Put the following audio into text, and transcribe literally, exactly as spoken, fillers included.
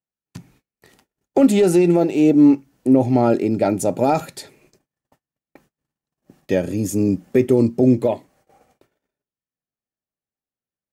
Und hier sehen wir ihn eben nochmal in ganzer Pracht. Der riesen Betonbunker.